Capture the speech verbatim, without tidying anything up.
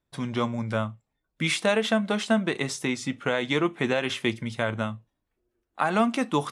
اونجا موندم. بیشترشم داشتم به استیسی پراگر و پدرش فکر میکردم. الان که دختر